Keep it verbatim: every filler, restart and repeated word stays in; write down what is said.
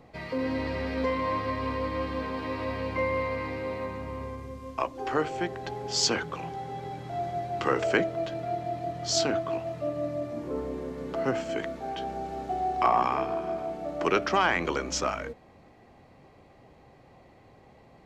A perfect circle. Perfect circle. Perfect. Ah, put a triangle inside.